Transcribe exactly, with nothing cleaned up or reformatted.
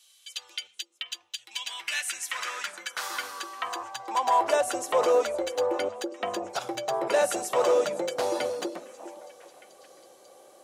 Mama, blessings follow you. Blessings follow you.